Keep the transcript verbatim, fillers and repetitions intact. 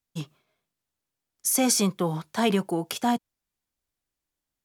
精神と体力を鍛え